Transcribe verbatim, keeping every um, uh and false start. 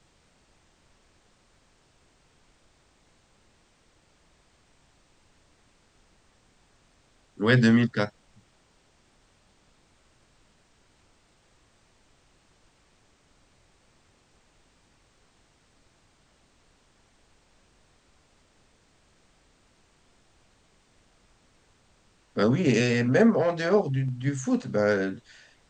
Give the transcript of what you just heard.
Ouais, deux mille quatre. Bah oui, et même en dehors du, du foot, bah,